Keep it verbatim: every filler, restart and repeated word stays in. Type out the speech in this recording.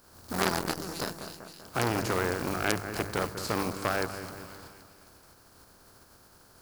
I enjoy it, and I picked up some five